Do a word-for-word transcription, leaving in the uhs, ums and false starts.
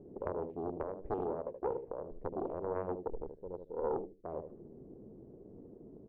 energy non-periodic waveforms can be analyzed as a sinister by